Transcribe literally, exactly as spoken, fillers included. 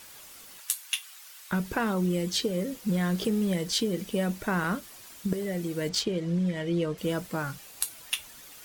Apar wi achiel nyaka imiya achiel gi apar bedo alifu achiel mia ariyo gi apar.